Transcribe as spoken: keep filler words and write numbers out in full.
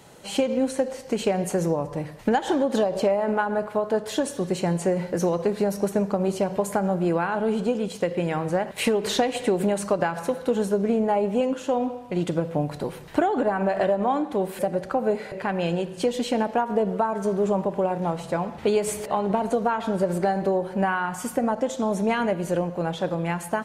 siedemset tysięcy złotych. W naszym budżecie mamy kwotę trzysta tysięcy złotych, w związku z tym komisja postanowiła rozdzielić te pieniądze wśród sześciu wnioskodawców, którzy zdobyli największą liczbę punktów. Program remontów zabytkowych kamienic cieszy się naprawdę bardzo dużą popularnością. Jest on bardzo ważny ze względu na systematyczną zmianę wizerunku naszego miasta